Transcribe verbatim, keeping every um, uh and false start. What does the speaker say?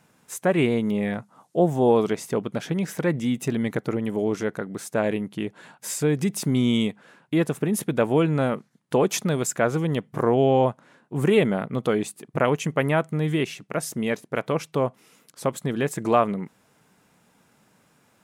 старение, о возрасте, об отношениях с родителями, которые у него уже как бы старенькие, с детьми. И это, в принципе, довольно точное высказывание про время, ну, то есть про очень понятные вещи, про смерть, про то, что, собственно, является главным.